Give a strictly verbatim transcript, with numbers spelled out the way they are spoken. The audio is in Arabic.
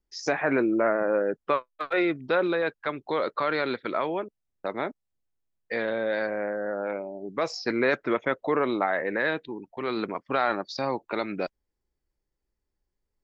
الساحل ال- الطيب ده اللي هي كام كو- قرية اللي في الأول. تمام. آه بس اللي هي بتبقى فيها كرة للعائلات والكرة اللي مقفولة على نفسها والكلام ده.